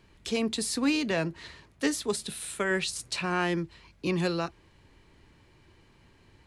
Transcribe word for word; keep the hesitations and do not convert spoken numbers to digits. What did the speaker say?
came to Sweden, this was the first time in her life